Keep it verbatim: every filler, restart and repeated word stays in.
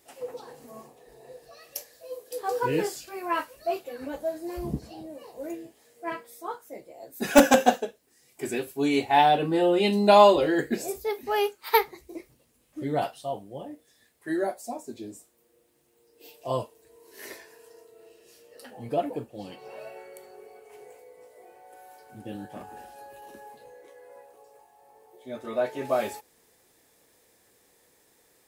How come yes. there's three wrapped bacon, but there's no three wrapped sausages? Because if we had a million dollars... As if we had... Pre-wrapped sausage, what? Pre-wrapped sausages. Oh. You got a good point. Dinner time. She's gonna throw that kid by his...